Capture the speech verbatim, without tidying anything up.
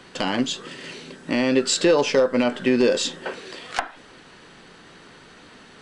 times, and it's still sharp enough to do this.